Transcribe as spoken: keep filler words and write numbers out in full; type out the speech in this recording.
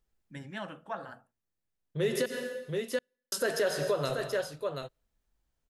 美妙的灌篮。没加没加，在加时灌篮，在加时灌篮。